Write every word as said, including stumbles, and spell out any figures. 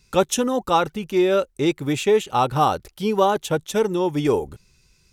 કચ્છનો કાર્તિકેય એક વિશેષ આઘાત કિંવા છચ્છરનો વિયોગ.